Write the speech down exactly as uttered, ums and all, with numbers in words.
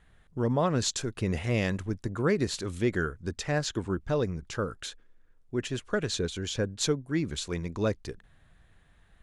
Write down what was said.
Romanus took in hand with the greatest of vigor the task of repelling the Turks, which his predecessors had so grievously neglected.